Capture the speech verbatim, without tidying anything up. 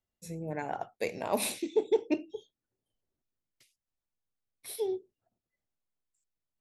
Señora, da pena.